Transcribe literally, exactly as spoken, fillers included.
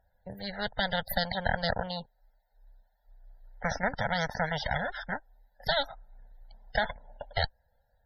Wie wird man Dozentin an der Uni? Das nimmt aber jetzt noch nicht auf, ne? Doch. Doch. Ja.